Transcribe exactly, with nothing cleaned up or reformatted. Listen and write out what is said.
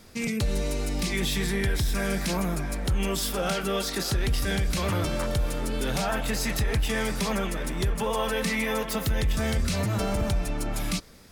یه چیزی حس نمیکنم، امروز فرداست که سکت نمیکنم، به هر کسی تکیه میکنم، ولی یه بار دیگه تو فکر نمیکنم.